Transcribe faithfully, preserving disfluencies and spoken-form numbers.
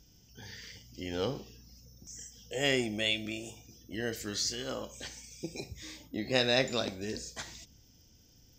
You know? Hey, maybe you're for sale. You can't act like this.